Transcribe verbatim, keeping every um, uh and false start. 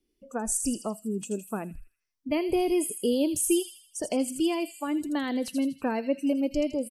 trustee of mutual fund. Then there is A M C. So S B I Fund Management Private Limited is